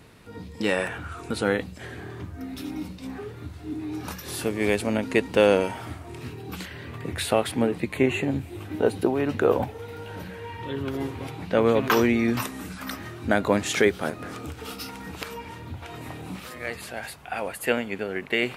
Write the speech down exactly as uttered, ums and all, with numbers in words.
Yeah, that's alright. So if you guys want to get the exhaust modification, that's the way to go. That will avoid you not going straight pipe. Guys, as I was telling you the other day,